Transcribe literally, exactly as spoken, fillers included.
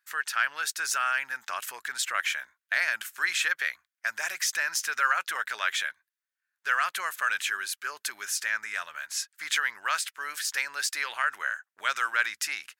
For timeless design and thoughtful construction, and free shipping, and that extends to their outdoor collection. Their outdoor furniture is built to withstand the elements, featuring rust-proof stainless steel hardware, weather-ready teak,